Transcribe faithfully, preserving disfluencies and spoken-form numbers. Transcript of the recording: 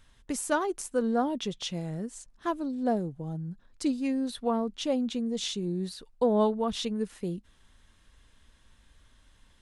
Besides, the larger chairs have a low one to use while changing the shoes or washing the feet.